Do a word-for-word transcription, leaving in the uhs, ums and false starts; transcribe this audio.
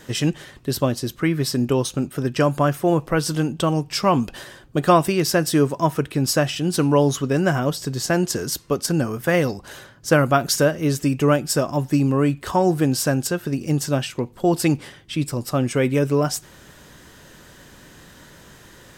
despite his previous endorsement for the job by former President Donald Trump. McCarthy is said to have offered concessions and roles within the House to dissenters, but to no avail. Sarah Baxter is the director of the Marie Colvin Centre for the International Reporting. She told Times Radio the last